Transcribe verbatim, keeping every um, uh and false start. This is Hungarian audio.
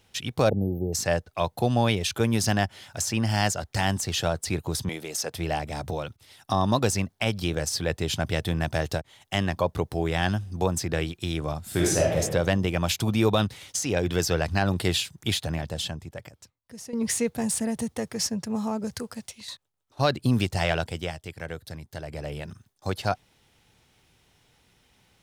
iparművészet, a komoly és könnyű zene, a színház, a tánc és a cirkuszművészet világából. A magazin egyéves születésnapját ünnepelte. Ennek apropóján Boncidai Éva főszerkesztő a vendégem a stúdióban. Szia, üdvözöllek nálunk, és Isten éltessen titeket! Köszönjük szépen, szeretettel köszöntöm a hallgatókat is. Hadd invitáljalak egy játékra rögtön itt a legelején. Hogyha